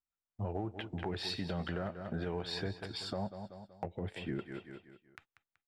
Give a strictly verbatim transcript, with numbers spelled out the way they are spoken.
Route Boissy d'Anglas, zéro sept, cent Roiffieux